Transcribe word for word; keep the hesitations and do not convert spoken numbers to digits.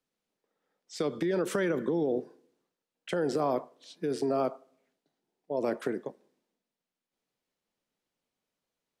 So being afraid of Google, turns out, is not all that critical.